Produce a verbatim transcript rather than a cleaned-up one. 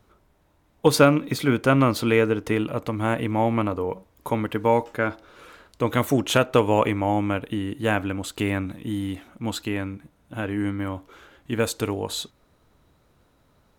Och sen i slutändan så leder det till att de här imamerna då kommer tillbaka. De kan fortsätta att vara imamer i Gävle-moskén, i moskén här i Umeå, i Västerås.